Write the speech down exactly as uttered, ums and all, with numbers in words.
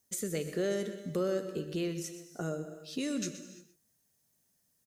This is a good book. It gives a huge